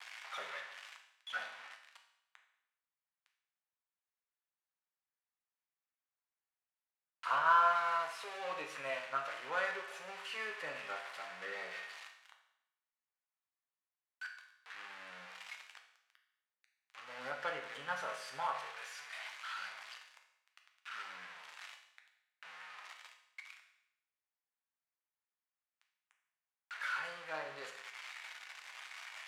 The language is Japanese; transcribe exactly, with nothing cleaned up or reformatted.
海外はいああ、そうですね。なんかいわゆる高級店だったんで、うーん、もうやっぱり皆さんスマートですね。はい。うん、海外です。